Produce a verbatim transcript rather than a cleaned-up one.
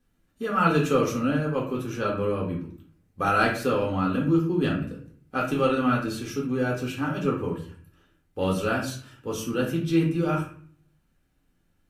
یه مرد چارشونه با کت و شلوار آبی بود. برعکس آقا معلم بوی خوبی هم میداد. وقتی وارد مدرسه شد بوی عطرش همه جا رو پر کرد. بازرس با صورتی جدی و اخ...